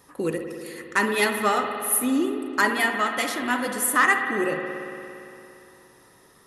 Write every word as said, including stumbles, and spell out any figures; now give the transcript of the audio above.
Cura. A minha avó, sim, a minha avó até chamava de saracura.